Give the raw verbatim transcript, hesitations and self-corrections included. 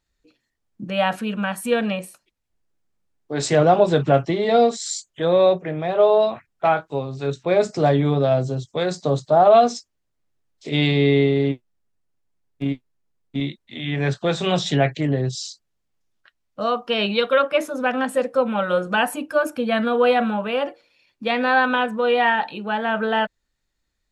de afirmaciones. Pues si hablamos de platillos, yo primero tacos, después tlayudas, después tostadas y, y, y, y después unos chilaquiles. Ok, yo creo que esos van a ser como los básicos que ya no voy a mover, ya nada más voy a igual hablar